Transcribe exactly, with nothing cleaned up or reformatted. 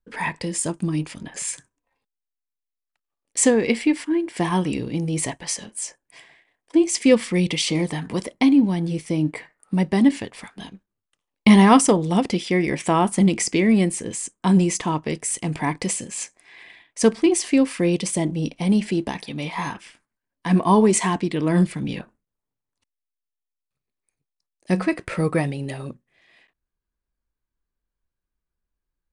the practice of mindfulness. So if you find value in these episodes, please feel free to share them with anyone you think might benefit from them. And I also love to hear your thoughts and experiences on these topics and practices. So please feel free to send me any feedback you may have. I'm always happy to learn from you. A quick programming note.